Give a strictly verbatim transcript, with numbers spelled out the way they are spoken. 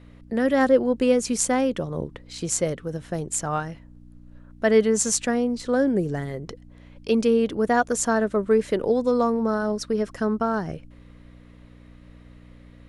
"No doubt it will be as you say, Donald," she said with a faint sigh. "But it is a strange, lonely land, indeed, without the sight of a roof in all the long miles we have come by."